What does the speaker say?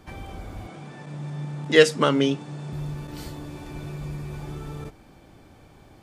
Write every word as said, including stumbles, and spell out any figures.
Yes, mommy.